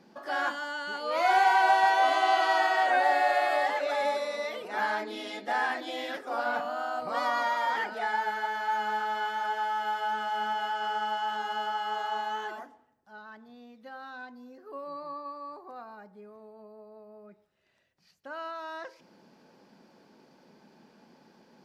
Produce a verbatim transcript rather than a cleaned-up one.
Стас